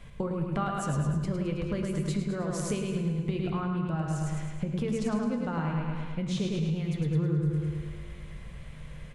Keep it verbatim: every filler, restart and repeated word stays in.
Or he thought so, until he had placed the two girls safely in the big omnibus, had kissed Helen goodbye, and shaken hands with Ruth.